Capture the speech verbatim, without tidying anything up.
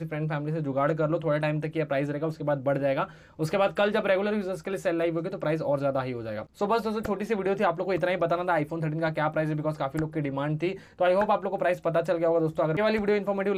Friend family से जुगाड़ कर लो, थोड़े टाइम तक ये प्राइस रहेगा, उसके बाद बढ़ जाएगा। उसके बाद कल जब रेगुलर यूजर्स के लिए सेल लाइव होगी तो प्राइस और ज्यादा ही हो जाएगा। सो बस दोस्तों छोटी सी वीडियो थी, आप लोग को इतना ही बताना था आईफोन थर्टीन का क्या प्राइस है, बिकॉज काफी लोग की डिमांड थी। तो आई होप आप लोग को प्राइस पता चल गया होगा दोस्तों। अगर ये वाली वीडियो इन्फॉर्मेटिव